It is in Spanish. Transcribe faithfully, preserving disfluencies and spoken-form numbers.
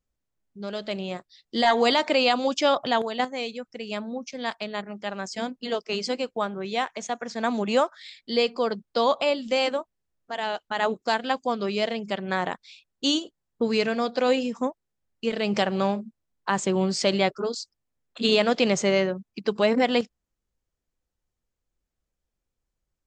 No lo tenía. La abuela creía mucho, las abuelas de ellos creían mucho en la, en la reencarnación y lo que hizo es que cuando ella, esa persona murió, le cortó el dedo para, para buscarla cuando ella reencarnara. Y tuvieron otro hijo y reencarnó a según Celia Cruz y ella no tiene ese dedo. Y tú puedes verla.